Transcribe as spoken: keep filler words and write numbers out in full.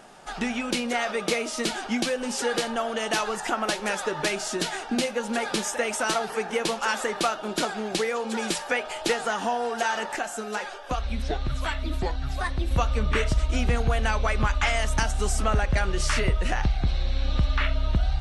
Do you need navigation? You really should've known that I was coming like masturbation. Niggas make mistakes, I don't forgive them. I say fuck them, cause when real me's fake, there's a whole lot of cussing like fuck you, fuck you, fuck you, fuck you, fuck you, fucking bitch. Even when I wipe my ass, I still smell like I'm the shit.